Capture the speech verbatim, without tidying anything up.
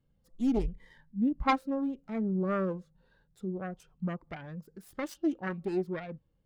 eating. Me personally, I love to watch mukbangs, especially on days where I